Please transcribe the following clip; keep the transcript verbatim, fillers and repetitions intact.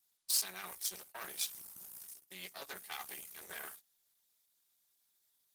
sent out to the parties. The other copy in there